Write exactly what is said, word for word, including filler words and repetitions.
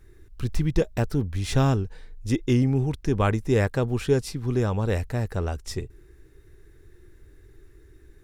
পৃথিবীটা এত বিশাল যে এই মুহূর্তে বাড়িতে একা বসে আছি বলে আমার একা একা লাগছে।